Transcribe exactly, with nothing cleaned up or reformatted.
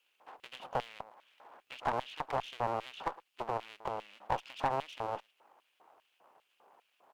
Estamos aproximadamente durante estos años.